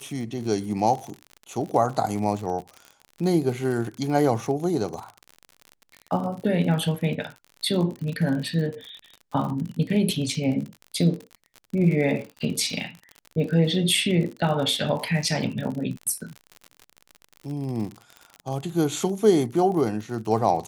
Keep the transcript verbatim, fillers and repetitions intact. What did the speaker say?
去这个羽毛球馆打羽毛球，那个是应该要收费的吧？哦，对，要收费的。就你可能是，嗯，你可以提前就预约给钱，也可以是去到的时候看一下有没有位置。嗯，啊，这个收费标准是多少